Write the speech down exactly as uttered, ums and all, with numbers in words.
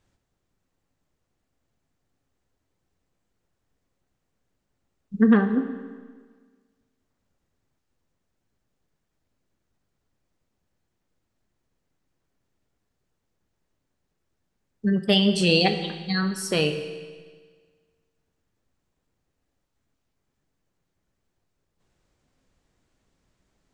Uhum. Entendi. É, eu não sei.